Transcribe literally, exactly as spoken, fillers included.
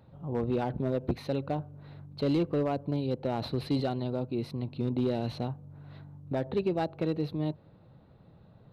वो भी आठ मेगापिक्सल का। चलिए कोई बात नहीं, ये तो आसूस ही जानेगा कि इसने क्यों दिया ऐसा। बैटरी की बात करें तो इसमें